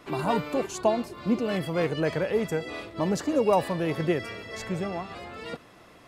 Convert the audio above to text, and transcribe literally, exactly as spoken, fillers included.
Maar houdt toch stand, niet alleen vanwege het lekkere eten, maar misschien ook wel vanwege dit. Excusez-moi.